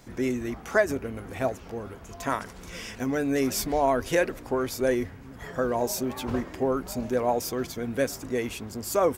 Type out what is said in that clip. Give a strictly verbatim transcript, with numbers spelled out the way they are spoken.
be the president of the health board at the time. And when the smaller hit, of course, they heard all sorts of reports and did all sorts of investigations and so